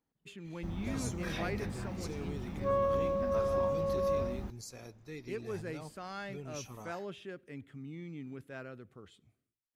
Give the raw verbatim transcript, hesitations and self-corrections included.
When you invited someone to it was a sign of fellowship and communion with that other person.